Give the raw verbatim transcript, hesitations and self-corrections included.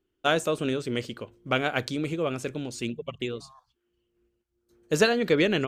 Ah, Estados Unidos y México. Van a- aquí en México van a ser como cinco partidos. Es el año que viene, ¿no?